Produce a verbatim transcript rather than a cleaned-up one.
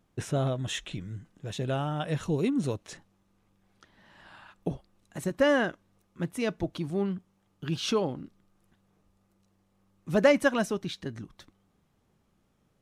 עשה משקים, והשאלה איך רואים זאת. או, אז אתה מציע פה כיוון ראשון, ודאי צריך לעשות השתדלות.